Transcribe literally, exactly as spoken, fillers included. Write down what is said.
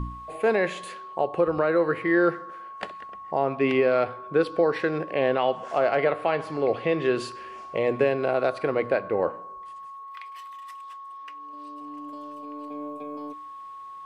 Finished, I'll put them right over here on the uh, this portion, and I'll I, I got to find some little hinges, and then uh, that's going to make that door.